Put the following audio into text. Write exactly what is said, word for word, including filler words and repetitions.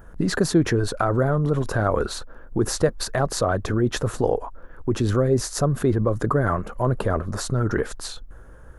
These casuchas are round little towers, with steps outside to reach the floor, which is raised some feet above the ground on account of the snowdrifts.